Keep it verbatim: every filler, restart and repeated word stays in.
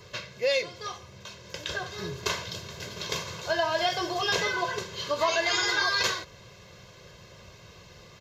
Game! Wala, wala. Tumbok na tumbok. Mabagal naman ng buko.